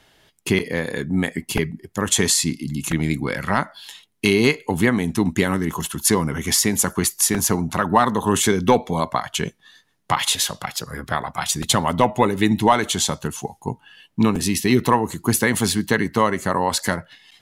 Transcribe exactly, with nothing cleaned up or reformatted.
che, eh, che processi i crimini di guerra e ovviamente un piano di ricostruzione, perché senza, quest- senza un traguardo che succede dopo la pace, pace, so, pace, per la pace, diciamo, dopo l'eventuale cessato il fuoco, non esiste. Io trovo che questa enfasi sui territori, caro Oscar,